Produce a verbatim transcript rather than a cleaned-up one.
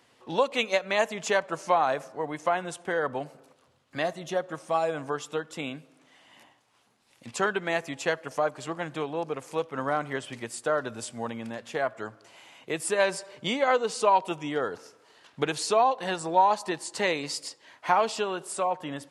Looking at Matthew chapter five, where we find this parable, Matthew chapter five and verse thirteen. And turn to Matthew chapter five, because we're going to do a little bit of flipping around here as we get started this morning in that chapter. It says, "Ye are the salt of the earth. But if salt has lost its taste, how shall its saltiness